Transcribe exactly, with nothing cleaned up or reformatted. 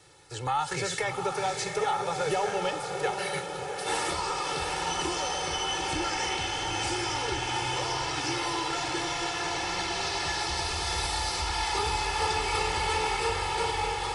Het is magisch. Dus even kijken hoe dat eruit ziet. Ja, jouw moment. Ja.